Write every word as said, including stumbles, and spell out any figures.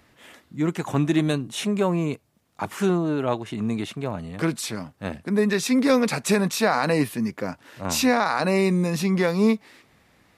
이렇게 건드리면 신경이 아프라고 있는 게 신경 아니에요? 그렇죠. 네. 근데 이제 신경 자체는 치아 안에 있으니까 어. 치아 안에 있는 신경이